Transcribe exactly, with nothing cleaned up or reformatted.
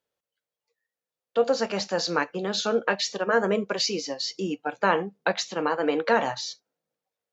Totes aquestes màquines són extremadament precises i, per tant, extremadament cares.